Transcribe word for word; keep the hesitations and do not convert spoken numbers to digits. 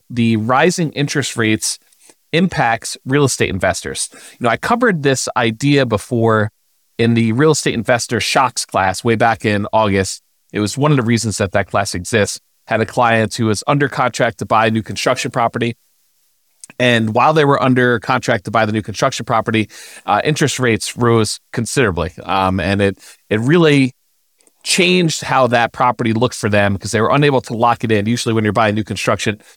the rising interest rates impacts real estate investors. You know, I covered this idea before in the real estate investor shocks class way back in August. It was one of the reasons that that class exists. Had a client who was under contract to buy a new construction property. And while they were under contract to buy the new construction property, uh, interest rates rose considerably. Um, and it it really changed how that property looked for them because they were unable to lock it in. Usually when you're buying new construction,